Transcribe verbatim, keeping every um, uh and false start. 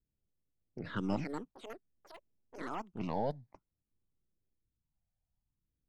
الحمام. الحمام. العوض. العوض.